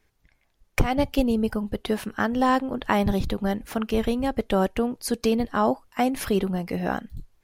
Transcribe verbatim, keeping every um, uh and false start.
Keiner Genehmigung bedürfen Anlagen und Einrichtungen von geringer Bedeutung, zu denen auch Einfriedungen gehören.